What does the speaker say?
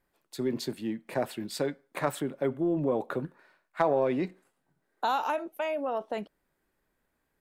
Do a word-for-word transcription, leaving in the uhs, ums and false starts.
to interview Catherine. So, Catherine, a warm welcome. How are you? Uh, I'm very well, thank you.